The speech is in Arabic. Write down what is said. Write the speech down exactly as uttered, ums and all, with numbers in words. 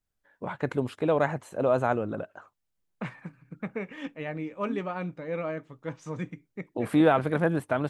وحكت له مشكله ورايحه تساله ازعل ولا لا. يعني قول لي بقى انت ايه رأيك في القصة دي؟ وفي على فكره في ناس بتستعمل